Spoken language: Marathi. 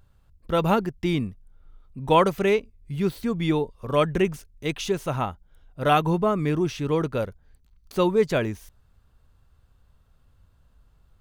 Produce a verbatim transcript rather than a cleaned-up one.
प्रभाग तीन गॉडफ्रे युस्यूबियो रॉड्रिग्ज एकशे सहा राघोबा मेरू शिरोडकर चव्वेचाळीस.